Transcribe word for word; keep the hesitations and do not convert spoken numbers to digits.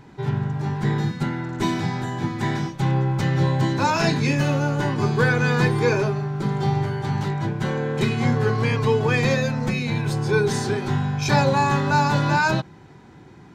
Are you a brown-eyed girl? Do you remember when we used to sing sha-la-la-la?